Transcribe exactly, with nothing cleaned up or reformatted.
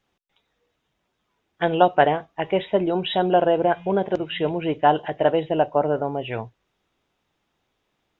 En l'òpera, aquesta llum sembla rebre una traducció musical a través de la corda do major.